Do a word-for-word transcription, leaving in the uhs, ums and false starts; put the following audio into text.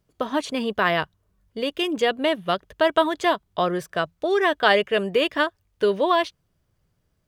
पहुँच नहीं पाया, लेकिन जब मैं वक्त पर पहुँचा और उसका पूरा कार्यक्रम देखा तो वो आश्चर्यजनक था।